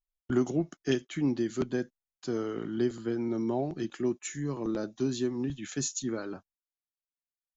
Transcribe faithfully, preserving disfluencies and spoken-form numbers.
Le groupe est une des vedettes l'événement et clôture la deuxième nuit du festival.